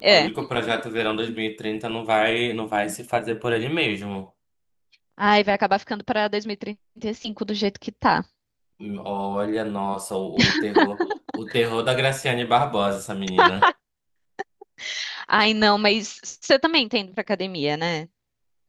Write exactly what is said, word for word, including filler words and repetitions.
É. Olha que o projeto Verão dois mil e trinta não vai, não vai se fazer por ele mesmo. Ai, vai acabar ficando pra dois mil e trinta e cinco do jeito que tá. Olha, nossa, o, o terror, o terror da Graciane Barbosa, essa menina. Ai, não, mas você também tá indo pra academia, né?